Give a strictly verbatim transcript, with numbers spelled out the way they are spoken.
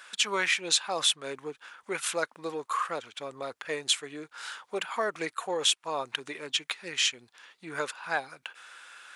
situation as housemaid would reflect little credit on my pains for you, would hardly correspond to the education you have had.